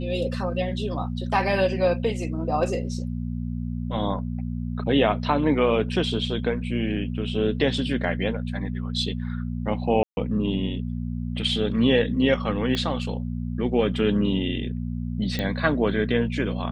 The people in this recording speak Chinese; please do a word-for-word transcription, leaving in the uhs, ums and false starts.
因为也看过电视剧嘛，就大概的这个背景能了解一些。嗯，可以啊，它那个确实是根据就是电视剧改编的《权力的游戏》，然后你就是你也你也很容易上手。如果就是你以前看过这个电视剧的话，